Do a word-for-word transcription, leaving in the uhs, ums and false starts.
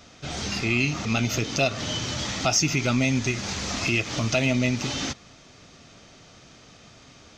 y manifestar pacíficamente y espontáneamente